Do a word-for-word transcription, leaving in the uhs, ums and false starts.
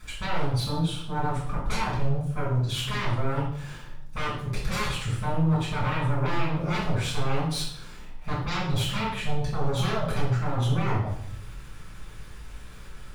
experiences would have prepared him for the discovery that the catastrophe which had overwhelmed other states had brought destruction to his own country as well.